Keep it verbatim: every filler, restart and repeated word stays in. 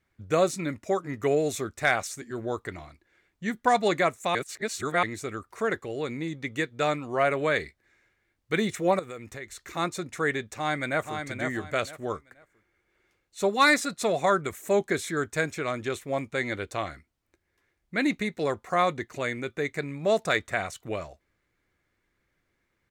dozen important goals or tasks that you're working on. You've probably got five things that are critical and need to get done right away. But each one of them takes concentrated time and effort time to and do effort, your best work. So why is it so hard to focus your attention on just one thing at a time? Many people are proud to claim that they can multitask well.